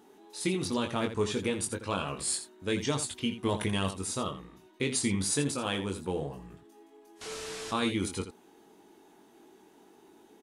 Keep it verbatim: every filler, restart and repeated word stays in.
Seems like I push against the clouds, they just keep blocking out the sun. It seems since I was born. I used to